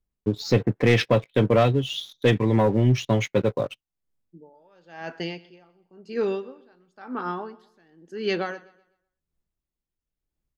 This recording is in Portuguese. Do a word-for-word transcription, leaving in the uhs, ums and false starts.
cerca de três quatro temporadas, sem problema algum, estão espetaculares. Boa, já tem aqui algum conteúdo, já não está mal, interessante. E agora